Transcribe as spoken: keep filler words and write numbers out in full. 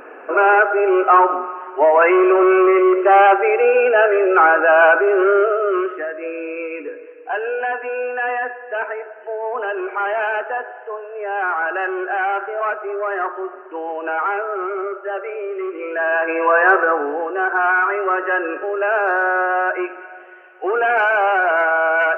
ما في الأرض وويل للكافرين من عذاب شديد الذين يستحبون الحياة الدنيا على الآخرة ويصدون عن سبيل الله ويبغونها عوجا أولئك أولئك